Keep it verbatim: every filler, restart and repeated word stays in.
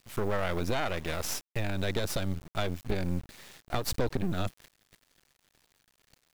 for where I was at, I guess. And I guess I'm I've been outspoken enough